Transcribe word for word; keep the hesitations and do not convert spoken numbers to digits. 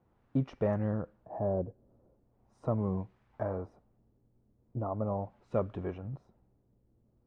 each banner had Samu as nominal subdivisions.